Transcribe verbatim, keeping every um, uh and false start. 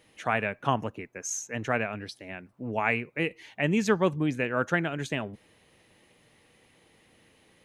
try to complicate this and try to understand why it, and these are both movies that are trying to understand